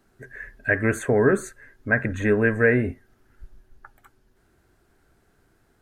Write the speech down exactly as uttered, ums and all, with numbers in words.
Agrosaurus macgillivrae.